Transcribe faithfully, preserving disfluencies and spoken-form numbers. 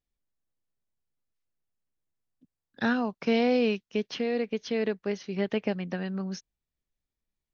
Ah, ok, qué chévere, qué chévere. Pues fíjate que a mí también me gusta.